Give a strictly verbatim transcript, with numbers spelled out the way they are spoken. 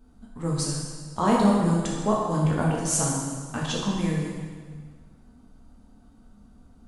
Rosa, I don't know to what wonder under the sun I shall come near you.